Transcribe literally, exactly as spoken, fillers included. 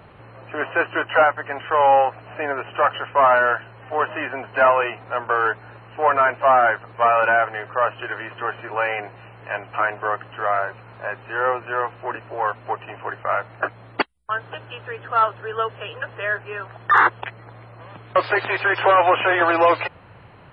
To assist with traffic control, scene of the structure fire, Four Seasons Deli, number four nine five Violet Avenue, cross street of East Dorsey Lane and Pine Brook Drive at zero zero four four, fourteen forty-five. On sixty-three twelve, relocating to Fairview. sixty-three twelve will show you relocate.